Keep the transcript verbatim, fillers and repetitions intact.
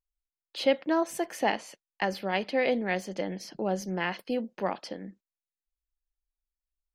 Chibnall's success as writer-in-residence was Matthew Broughton.